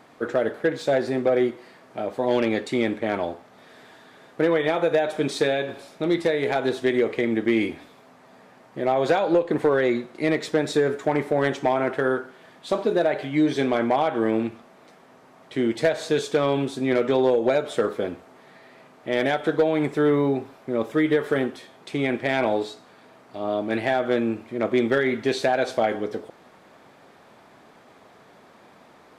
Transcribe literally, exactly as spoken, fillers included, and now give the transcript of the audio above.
or try to criticize anybody uh, for owning a T N panel. But anyway, now that that's been said, let me tell you how this video came to be. You know, I was out looking for a inexpensive twenty-four inch monitor, something that I could use in my mod room to test systems and, you know, do a little web surfing. And after going through, you know, three different T N panels um, and having, you know, being very dissatisfied with the